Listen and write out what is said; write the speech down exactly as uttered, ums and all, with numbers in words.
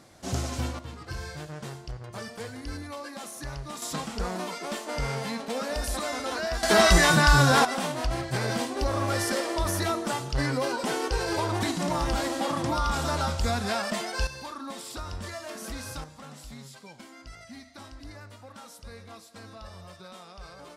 Al peligro ya se acostumbró y por eso él no le teme a nada. El mundo se pasea tranquilo por Tijuana y por Guadalajara, por Los Ángeles y San Francisco y también por Las Vegas, Nevada.